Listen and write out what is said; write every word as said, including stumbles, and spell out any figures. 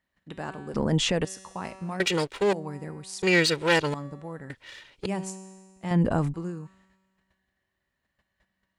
about a little and showed us a quiet marginal pool where there were smears of red along the border. Yes, and of blue.